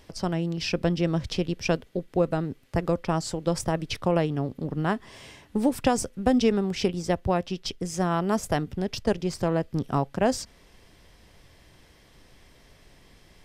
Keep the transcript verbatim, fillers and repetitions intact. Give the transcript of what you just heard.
co najniższy będziemy chcieli przed upływem tego czasu dostawić kolejną urnę, wówczas będziemy musieli zapłacić za następny czterdziestoletni okres.